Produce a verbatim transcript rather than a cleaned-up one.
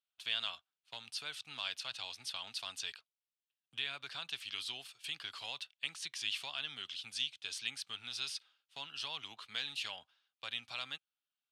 Werner vom zwölften Mai zweitausendzweiundzwanzig. Der bekannte Philosoph Finkelkraut ängstigt sich vor einem möglichen Sieg des Linksbündnisses von Jean-Luc Mélenchon bei den Parlaments